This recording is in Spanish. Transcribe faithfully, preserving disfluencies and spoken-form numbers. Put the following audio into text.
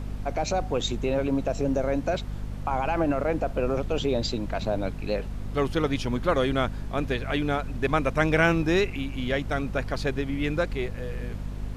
la casa, pues si tiene limitación de rentas, pagará menos renta, pero los otros siguen sin casa en alquiler. Claro, usted lo ha dicho muy claro, hay una antes hay una demanda tan grande y, y hay tanta escasez de vivienda que... Eh,